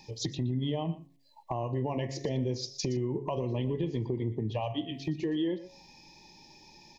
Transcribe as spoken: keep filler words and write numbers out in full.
the community on. Uh, we want to expand this to other languages, including Punjabi, in future years.